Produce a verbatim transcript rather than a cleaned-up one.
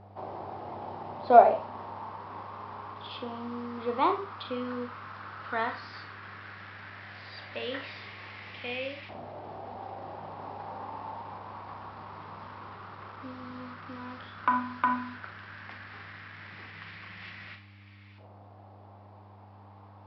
Sorry. Change event to press space K.